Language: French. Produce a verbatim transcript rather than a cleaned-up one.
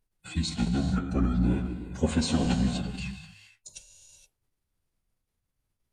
Fils de noble polonais, professeur de musique.